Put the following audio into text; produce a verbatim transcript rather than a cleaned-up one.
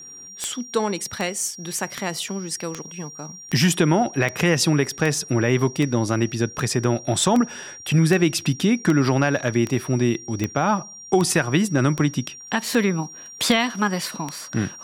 sous-tend l'Express de sa création jusqu'à aujourd'hui encore. Justement, la création de l'Express, on l'a évoqué dans un épisode précédent ensemble. Tu nous avais expliqué que le journal avait été fondé au départ au service d'un homme politique. Absolument. Pierre Mendès France. Mmh.